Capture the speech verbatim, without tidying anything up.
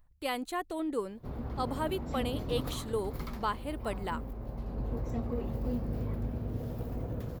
त्यांच्या तोंडून अभावितपणे एक श्लोक बाहेर पडला.